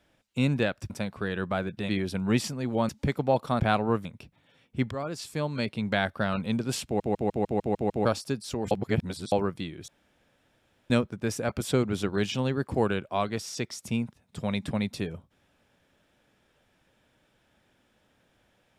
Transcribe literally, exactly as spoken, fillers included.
in-depth content creator by the debuts and recently won Pickleball Con Paddle Review. He brought his filmmaking background into the sport for trusted source all reviews. Note that this episode was originally recorded August sixteenth, twenty twenty-two.